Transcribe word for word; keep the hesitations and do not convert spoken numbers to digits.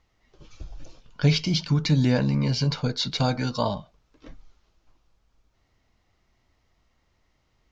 Richtig gute Lehrlinge sind heutzutage rar.